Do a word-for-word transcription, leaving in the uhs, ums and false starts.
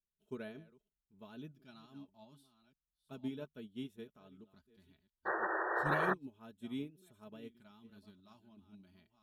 خریم والد کا نام اوس قبیلہ طیی سے تعلق رکھتے ہیں۔ خریم مہاجرین صحابہ کرام رضی اللہ عنہم میں ہیں۔